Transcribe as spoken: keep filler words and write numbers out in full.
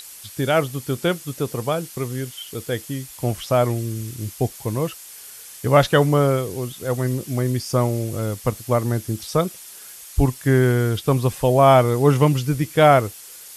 de tirares do teu tempo, do teu trabalho, para vires até aqui conversar um, um pouco connosco. Eu acho que é uma, é uma, uma emissão uh, particularmente interessante, porque estamos a falar, hoje vamos dedicar